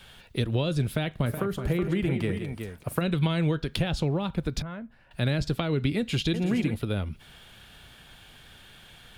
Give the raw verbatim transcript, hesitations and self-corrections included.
It was, in fact, my fact, first my paid, first reading, paid gig. reading gig. A friend of mine worked at Castle Rock at the time and asked if I would be interested in reading for them.